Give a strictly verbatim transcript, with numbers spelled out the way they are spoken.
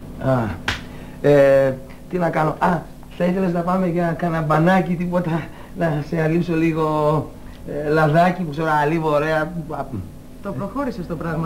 Α, ε, τι να κάνω. Α, θα ήθελες να πάμε για κανένα μπανάκι, τίποτα, να σε αλείψω λίγο ε, λαδάκι που ξέρω, αλίβο, ωραία. Το προχώρησες το πράγμα.